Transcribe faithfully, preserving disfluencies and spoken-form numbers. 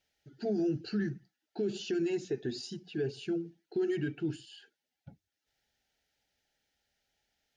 Nous ne pouvons plus cautionner cette situation connue de tous.